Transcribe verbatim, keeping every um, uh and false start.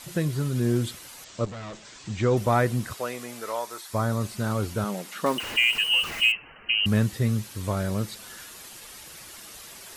things in the news about Joe Biden claiming that all this violence now is Donald Trump fomenting violence.